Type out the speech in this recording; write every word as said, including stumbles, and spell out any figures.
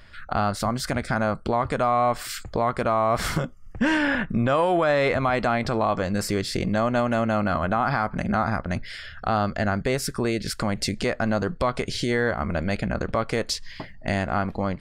Uh, so I'm just gonna kind of block it off, block it off. No way am I dying to lava in this U H C. No, no, no, no, no. Not happening, not happening. Um, and I'm basically just going to get another bucket here. I'm going to make another bucket, and I'm going